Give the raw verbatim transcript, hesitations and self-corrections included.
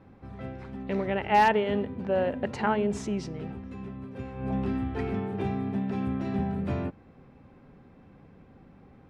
And we're going to add in the Italian seasoning.